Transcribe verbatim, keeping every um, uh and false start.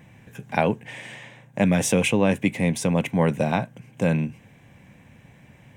out, and my social life became so much more that than